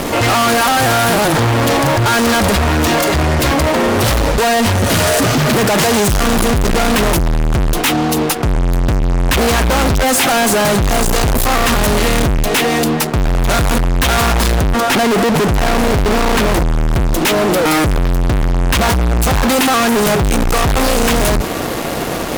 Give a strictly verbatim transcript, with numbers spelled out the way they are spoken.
Oh yeah, yeah, yeah. Another. Well, make I tell you something you don't know. Me I don't trespass, I just step for my lane. Many people tell me no, no, no, no. But for the money I keep going.